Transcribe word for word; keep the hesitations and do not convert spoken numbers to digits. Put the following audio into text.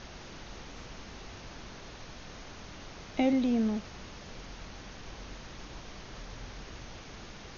эллину